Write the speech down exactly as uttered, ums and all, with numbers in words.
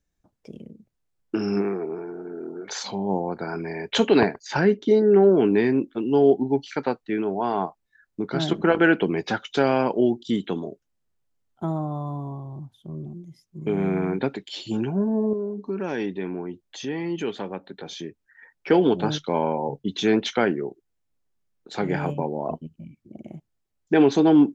っていう。うーん、そうだね。ちょっとね、最近の年の動き方っていうのは、昔と比はい。べるとめちゃくちゃ大きいと思ああ、そうなんですう。うーん、ね。だって昨日ぐらいでもいちえん以上下がってたし、今日もお、確かいちえん近いよ、下げ幅えは。ー、でもその